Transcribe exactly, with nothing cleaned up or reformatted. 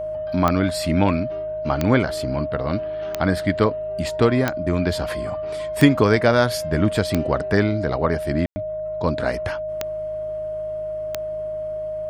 Manuel Simón, Manuela Simón, perdón, han escrito Historia de un desafío. Cinco décadas de lucha sin cuartel de la Guardia Civil contra ETA.